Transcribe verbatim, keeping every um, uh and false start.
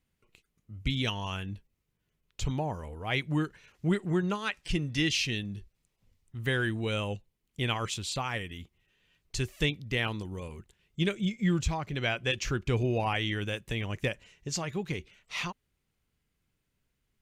beyond tomorrow, right? We're we're we're not conditioned very well in our society to think down the road. You know, you, you were talking about that trip to Hawaii or that thing like that. It's like, okay, how